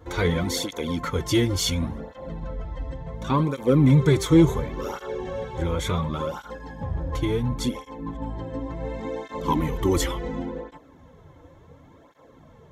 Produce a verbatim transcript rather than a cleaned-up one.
太阳系的一颗尖星，他们的文明被摧毁了，惹上了天际。他们有多强？